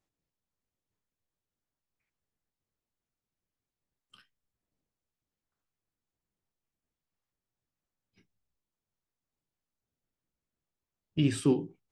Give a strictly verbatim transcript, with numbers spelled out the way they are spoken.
艺术。